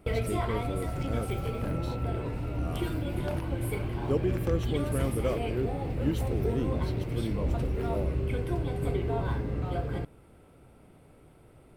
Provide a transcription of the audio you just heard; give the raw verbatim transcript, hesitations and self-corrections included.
They'll be the first ones rounded up. They're useful needs is pretty much what they are.